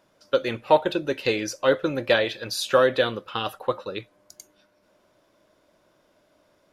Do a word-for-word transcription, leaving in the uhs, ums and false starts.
It then pocketed the keys, opened the gate and strode down the path quickly.